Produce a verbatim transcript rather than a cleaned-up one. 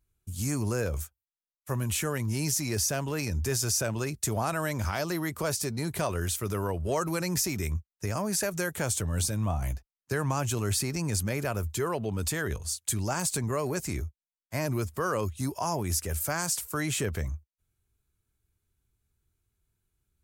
you live. From ensuring easy assembly and disassembly to honoring highly requested new colors for their award-winning seating, they always have their customers in mind. Their modular seating is made out of durable materials to last and grow with you. And with Burrow, you always get fast, free shipping.